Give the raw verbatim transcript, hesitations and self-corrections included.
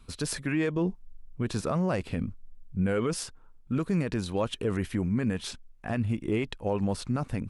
disagreeable, which is unlike him, nervous, looking at his watch every few minutes, and he ate almost nothing.